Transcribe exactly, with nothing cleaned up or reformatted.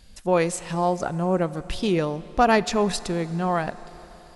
His voice held a note of appeal, but I chose to ignore it.